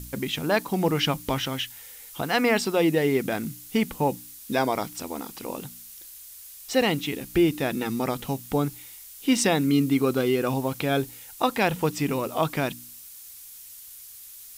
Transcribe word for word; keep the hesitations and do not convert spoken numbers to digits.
és a leghumorosabb pasas. Ha nem érsz oda idejében, hip-hop, lemaradsz a vonatról. Szerencsére Péter nem marad hoppon, hiszen mindig odaér, ahova kell, akár fociról, akár